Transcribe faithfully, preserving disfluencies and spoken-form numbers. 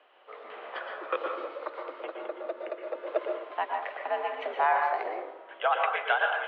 That kind of thing's embarrassing. Yeah, I think we've done it.